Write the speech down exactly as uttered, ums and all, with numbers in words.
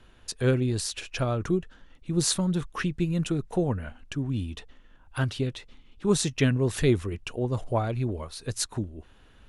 his earliest childhood, he was fond of creeping into a corner to read, and yet he was a general favourite all the while he was at school.